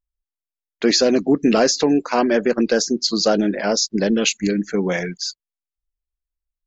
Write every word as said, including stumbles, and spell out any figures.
Durch seine guten Leistungen kam er währenddessen zu seinen ersten Länderspielen für Wales.